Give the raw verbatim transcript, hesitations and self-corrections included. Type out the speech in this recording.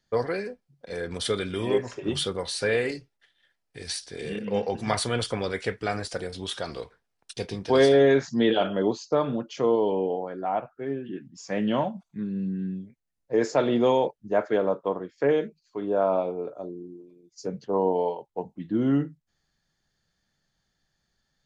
Torre, el Museo del Eh, Louvre, sí. Museo d'Orsay, este, o, o Mm, más o menos como de qué plan estarías buscando, qué te interesa. Pues mira, me gusta mucho el arte y el diseño. Mm, he salido, ya fui a la Torre Eiffel, fui al, al Centro Pompidou,